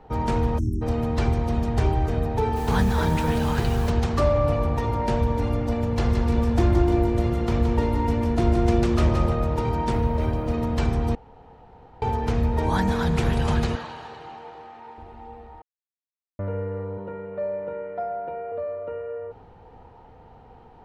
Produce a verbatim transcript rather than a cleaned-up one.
one hundred Audio. one hundred Audio.